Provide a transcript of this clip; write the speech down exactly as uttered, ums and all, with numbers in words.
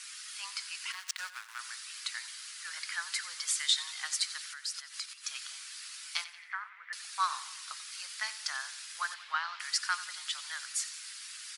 thing to be passed over, murmured the attorney, who had come to a decision as to the first step to be taken, and he thought with a qualm of the effect of one of Wilder's confidential notes.